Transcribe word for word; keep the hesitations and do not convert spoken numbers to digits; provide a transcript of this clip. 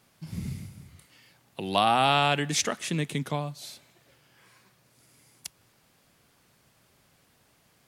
A lot of destruction it can cause.